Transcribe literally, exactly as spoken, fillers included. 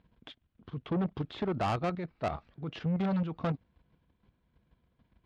돈을 붙이러 나가겠다. 뭐 준비하는 족한